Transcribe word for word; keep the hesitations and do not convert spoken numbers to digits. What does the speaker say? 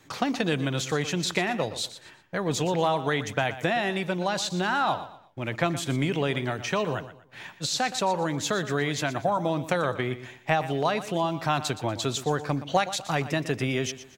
Clinton administration scandals. There was a little outrage back then, even less now, when it comes to mutilating our children. Sex-altering surgeries and hormone therapy have lifelong consequences for complex identity issues.